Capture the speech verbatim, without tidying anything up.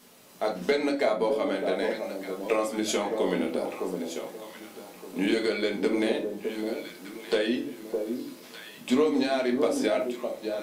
ak benn cas boo xamante ne transmission communautaire ñu yëgal leen dem ne tey juróom-ñaari patient